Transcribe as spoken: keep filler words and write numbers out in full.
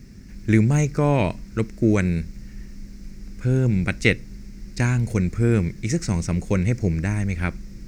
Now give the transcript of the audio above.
หรือไม่ก็รบกวนเพิ่มบัดเจ็ตจ้างคนเพิ่มอีกสัก สองสาม คนให้ผมได้ไหมครับ